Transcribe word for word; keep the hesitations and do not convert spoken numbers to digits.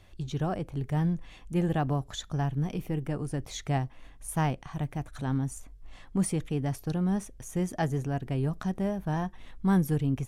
ijro etilgan dilrabo qo'shiqlarni efirga uzatishga sa'y harakat qilamiz. Musiqiy dasturimiz siz azizlarga yoqadi va manzuringiz